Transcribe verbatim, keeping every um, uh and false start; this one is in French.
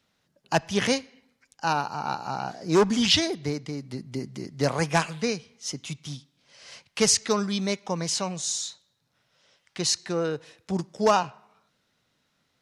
attirer à, à, et obliger de, de, de, de, de regarder cet outil. Qu'est-ce qu'on lui met comme essence? Qu'est-ce que, pourquoi